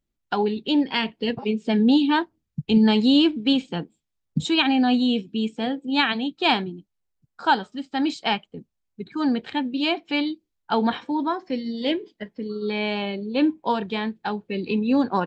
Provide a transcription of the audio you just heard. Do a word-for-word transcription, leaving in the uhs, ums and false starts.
أو ال inactive بنسميها النايف بي سيلز. شو يعني نايف بي سيلز؟ يعني كامنة، خلص لسه مش active، بتكون متخبية في ال أو محفوظة في الليمف في الليمف أورجانز أو في الإميون أورجانز.